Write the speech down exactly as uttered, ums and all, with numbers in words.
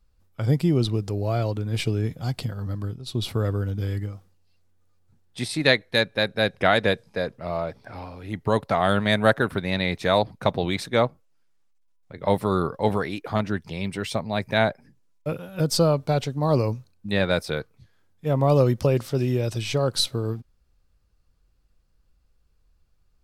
I think he was with the Wild initially. I can't remember. This was forever and a day ago. Did you see that that that that guy that that uh oh he broke the Ironman record for the N H L a couple of weeks ago? Like over over eight hundred games or something like that. Uh, that's uh Patrick Marleau. Yeah, that's it. Yeah, Marleau. He played for the uh, the Sharks for